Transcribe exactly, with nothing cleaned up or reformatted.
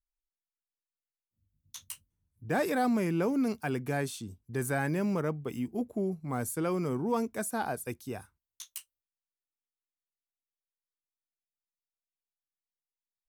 Da'ira mai launin algashi da zanen murabba'i uku masu launin ruwan ƙasa a tsakiya.